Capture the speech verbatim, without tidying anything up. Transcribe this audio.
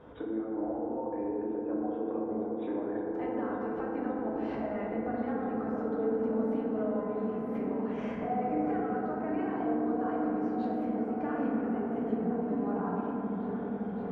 Se mi annuo e, e sentiamo sotto l'ammirazione. Esatto, infatti dopo eh, ne parliamo di questo tuo ultimo singolo bellissimo. Eh, Cristiano, la tua carriera è un mosaico di successi musicali e presenze tivù memorabili.